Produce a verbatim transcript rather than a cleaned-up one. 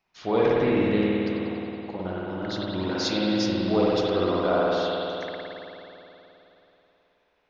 Fuerte y directo, con algunas ondulaciones en vuelos prolongados.